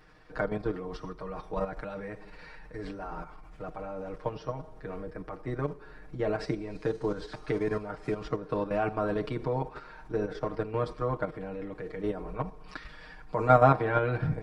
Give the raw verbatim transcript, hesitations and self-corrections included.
Y luego, sobre todo, la jugada clave es la, la parada de Alfonso, que nos mete en partido, y a la siguiente, pues que viene una acción sobre todo de alma del equipo, de desorden nuestro, que al final es lo que queríamos, ¿no? Pues nada, al final